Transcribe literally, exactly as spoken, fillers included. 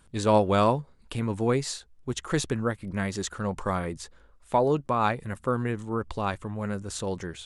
"Is all well?" came a voice, which Crispin recognized as Colonel Pride's, followed by an affirmative reply from one of the soldiers.